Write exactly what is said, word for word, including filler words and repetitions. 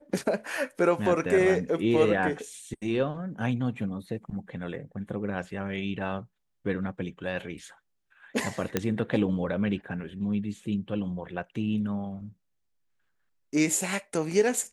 Pero Me ¿por qué? aterran. Y de Porque acción, ay no, yo no sé, como que no le encuentro gracia a ir a ver una película de risa. Y aparte siento que el humor americano es muy distinto al humor latino. exacto, vieras